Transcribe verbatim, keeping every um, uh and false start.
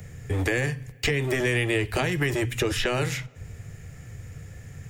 de kendilerini kaybedip coşar,